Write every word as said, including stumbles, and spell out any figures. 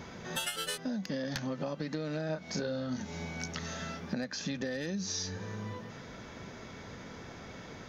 Okay, well, I'll be doing that uh, the next few days.